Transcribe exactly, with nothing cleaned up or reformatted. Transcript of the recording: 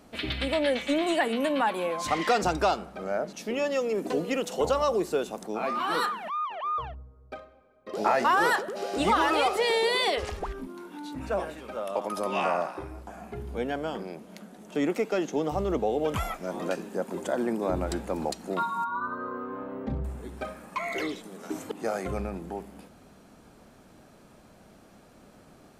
이거는 일리가 있는 말이에요. 잠깐 잠깐. 왜? 준현이 형님이 고기를 저장하고 있어요 자꾸. 아 이거. 아 이거. 아, 이거 아니지. 진짜 맛있다. 어 감사합니다. 와. 왜냐면 음. 저 이렇게까지 좋은 한우를 먹어본. 나, 나 약간 잘린 거 하나 일단 먹고. 야 이거는 뭐.